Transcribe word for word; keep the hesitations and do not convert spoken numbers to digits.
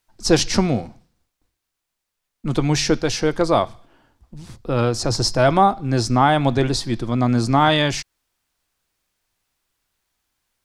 Це ж чому? Ну, тому що те, що я казав, ця система не знає моделі світу. Вона не знає,